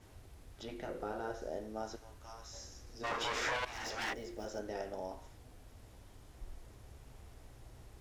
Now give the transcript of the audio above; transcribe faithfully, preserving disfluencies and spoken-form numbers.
Jacob Ballas and Masagos Zulkifli has met this person that I know of.